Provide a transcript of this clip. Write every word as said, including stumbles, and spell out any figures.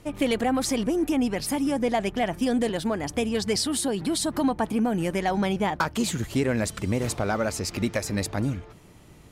Celebramos el veinte aniversario de la declaración de los monasterios de Suso y Yuso como Patrimonio de la Humanidad. Aquí surgieron las primeras palabras escritas en español.